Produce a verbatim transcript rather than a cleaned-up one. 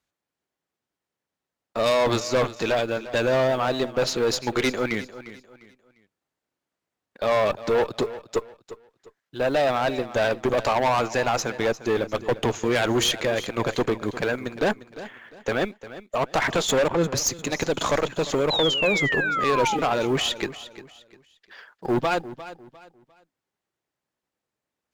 اه بالظبط. لا ده انت ده يا معلم، بس اسمه جرين اونيون. اه تو تو تو تو لا لا يا معلم، ده بيبقى طعمها زي العسل بجد لما تحطه فوقيه على الوش كده كأنه كتوبنج وكلام من ده. تمام. تقطع حتت صغيره خالص بالسكينه كده، بتخرج حتت صغيره خالص خالص، وتقوم ايه رشينها على الوش كده. وبعد